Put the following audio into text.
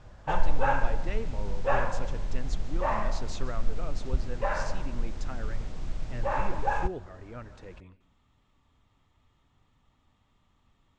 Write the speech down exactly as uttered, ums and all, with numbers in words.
Hunting them by day, moreover, in such a dense wilderness as surrounded us, was an exceedingly tiring and really foolhardy undertaking.